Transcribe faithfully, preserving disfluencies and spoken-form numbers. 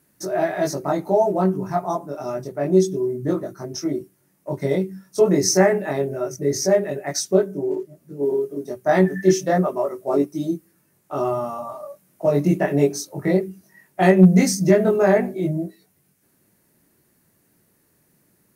as a Taiko want to help out the uh, Japanese to rebuild their country. Okay, so they send and uh, they send an expert to, to to Japan to teach them about the quality uh, quality techniques. Okay, and this gentleman in